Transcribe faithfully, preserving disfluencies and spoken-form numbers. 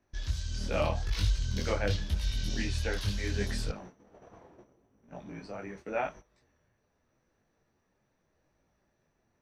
So I'm gonna go ahead and restart the music so we don't lose audio for that.